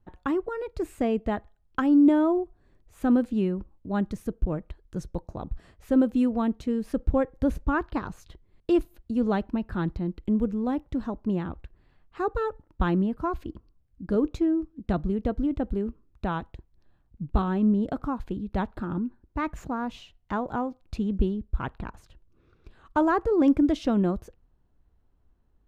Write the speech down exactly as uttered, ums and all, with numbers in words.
I wanted to say that I know some of you want to support this book club. Some of you want to support this podcast. If you like my content and would like to help me out, how about buy me a coffee? Go to www.buymeacoffee.com backslash LLTB podcast. I'll add the link in the show notes.